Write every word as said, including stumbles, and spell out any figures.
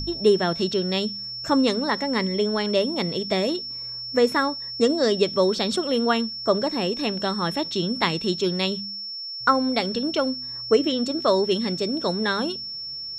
đi vào thị trường này, không những là các ngành liên quan đến ngành y tế. Về sau, những người dịch vụ sản xuất liên quan cũng có thể thêm cơ hội phát triển tại thị trường này. Ông Đặng Trấn Trung, Ủy viên Chính phủ Viện Hành Chính cũng nói,